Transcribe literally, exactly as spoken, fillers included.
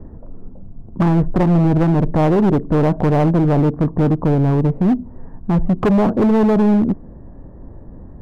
maestra Minerva Mercado, directora coral del Ballet Folclórico de la U D G, así como el bailarín